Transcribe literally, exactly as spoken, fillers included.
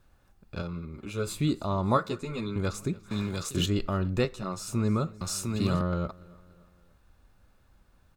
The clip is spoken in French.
Euh, je suis en marketing à l'université. l'université. J'ai un deck en cinéma, en cinéma. Puis un